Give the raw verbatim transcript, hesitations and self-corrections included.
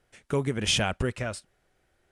Go give it a shot. Brickhouse.